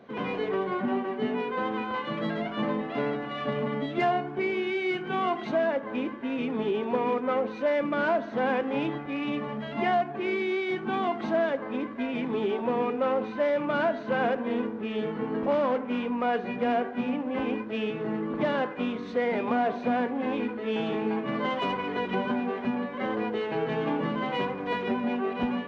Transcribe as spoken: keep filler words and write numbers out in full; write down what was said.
Γιατί δόξα κι τιμή μόνο σε μας ανήκει, γιατί δόξα κι τιμή μόνο σε μας ανήκει, όλοι μας για την νίκη, γιατί σε μας ανήκει.